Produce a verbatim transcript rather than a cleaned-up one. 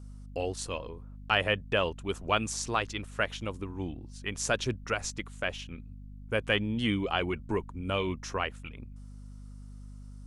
Also, I had dealt with one slight infraction of the rules in such a drastic fashion that they knew I would brook no trifling.